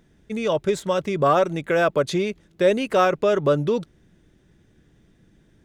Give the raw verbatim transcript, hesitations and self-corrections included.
ની ઓફિસમાંથી બહાર નીકળ્યા પછી તેની કાર પર બંદૂક